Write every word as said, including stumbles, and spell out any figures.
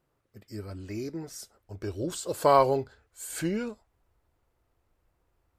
mit ihrer Lebens- und Berufserfahrung für